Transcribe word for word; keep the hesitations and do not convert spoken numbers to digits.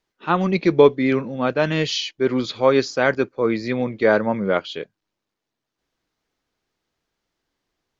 همونی که با بیرون اومدنش به روزهای سرد پاییزیمون گرما میبخشه.